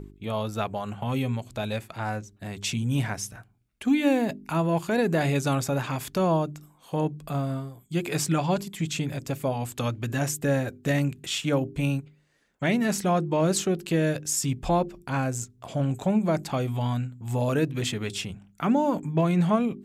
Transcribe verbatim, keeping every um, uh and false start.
یا زبانهای مختلف از چینی هستند. توی اواخر دهه هزار و نهصد و هفتاد خب یک اصلاحاتی توی چین اتفاق افتاد به دست دنگ شیاوپینگ و این اصلاحات باعث شد که سی پاپ از هنگ کنگ و تایوان وارد بشه به چین. اما با این حال